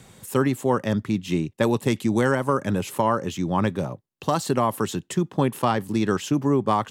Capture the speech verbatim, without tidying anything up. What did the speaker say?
thirty-four M P G that will take you wherever and as far as you want to go. Plus, it offers a two point five liter Subaru Boxster